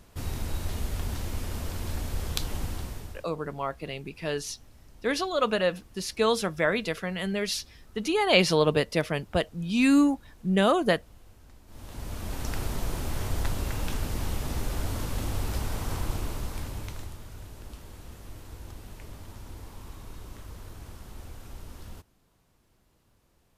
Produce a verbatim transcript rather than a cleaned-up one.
over to marketing, because there's a little bit of, the skills are very different, and there's, the D N A is a little bit different, but you know that